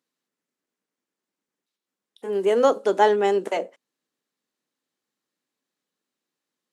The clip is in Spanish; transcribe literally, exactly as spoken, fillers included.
Entiendo totalmente.